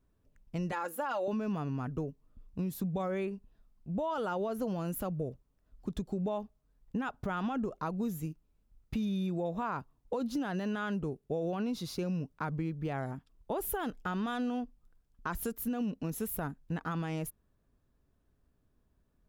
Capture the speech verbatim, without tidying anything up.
Ndaadze a wɔmemamema do, nsubɔre, bɔɔl a wɔdze wɔn nsa bɔ, kutukubɔ, na prama do agodzi pii wɔ hɔ a ogyina ne nan do wɔ wɔn nhyehyɛe mu aber biara. Osian aman no asetena mu nsesa na amanyɛ